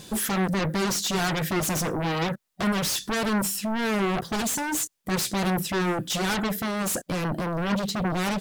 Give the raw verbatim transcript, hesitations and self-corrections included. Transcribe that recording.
from their base geographies, as it were, and they're spreading through places, they're spreading through geographies and, and longitude and latitude